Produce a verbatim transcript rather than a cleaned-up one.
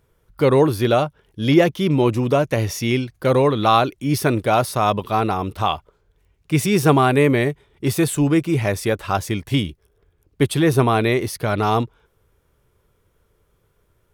کروڑ ضلع لیہ کی موجودہ تحصیل کروڑ لعل عیسن کا سابقہ نام تھا کسی زمانے میں اسے صوبے کی حیثیت حاصل تھی پچھلے زمانے اس کا نام